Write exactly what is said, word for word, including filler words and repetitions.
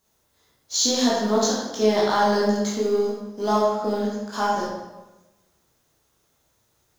She had not again learned to love her cousin.